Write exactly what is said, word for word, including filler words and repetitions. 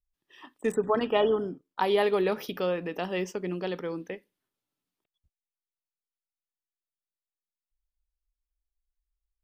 Se supone que hay un, hay algo lógico de- detrás de eso que nunca le pregunté.